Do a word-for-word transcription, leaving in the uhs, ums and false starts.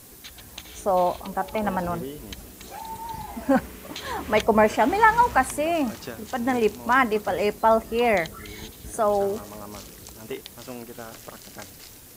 So, ang karte naman nun. May commercial. May langaw kasi. Lipad ng lipad. Ipal-ipal here. So, nanti langsung kita praktekkan.